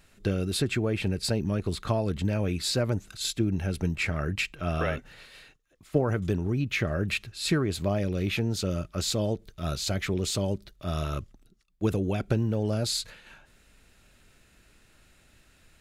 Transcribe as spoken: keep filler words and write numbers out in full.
uh, the situation at Saint Michael's College. Now a seventh student has been charged. Uh, right. Four have been recharged. Serious violations, uh, assault, uh, sexual assault uh, with a weapon, no less.